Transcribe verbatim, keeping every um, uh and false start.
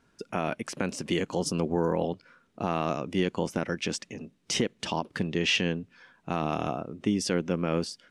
uh, expensive vehicles in the world, uh, vehicles that are just in tip-top condition. Uh, these are the most